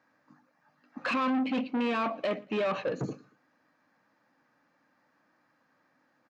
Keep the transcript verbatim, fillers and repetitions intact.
Come pick me up at the office.